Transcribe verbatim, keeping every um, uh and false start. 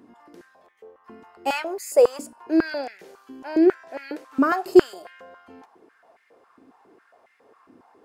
M says mm, mm, mm, monkey.